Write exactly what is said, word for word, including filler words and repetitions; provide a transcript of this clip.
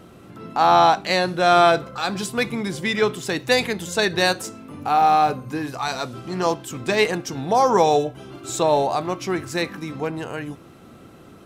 Uh, and uh, I'm just making this video to say thank you and to say that, uh, the, uh, you know, today and tomorrow, so I'm not sure exactly when are you